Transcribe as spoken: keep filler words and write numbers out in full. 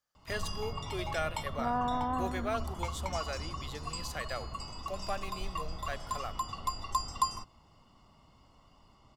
Facebook, Twitter एबा बबेबा गुबुन समाजारि बिजोंनि साइटआव कम्पानिनि मुं टाइप खालाम।